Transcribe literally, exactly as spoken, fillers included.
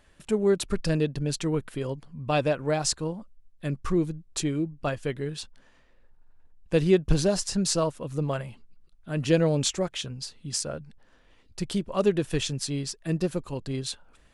Afterwards pretended to Mister Wickfield, by that rascal, and proved, too, by figures, that he had possessed himself of the money, on general instructions, he said, to keep other deficiencies and difficulties